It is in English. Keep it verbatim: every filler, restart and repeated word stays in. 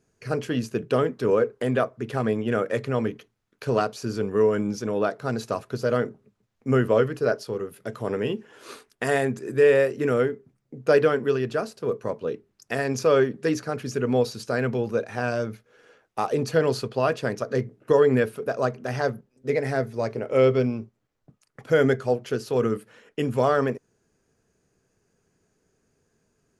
countries that don't do it end up becoming, you know, economic collapses and ruins and all that kind of stuff because they don't move over to that sort of economy, and they're, you know, they don't really adjust to it properly. And so these countries that are more sustainable, that have uh, internal supply chains, like they're growing their, that like they have, they're going to have like an urban permaculture sort of environment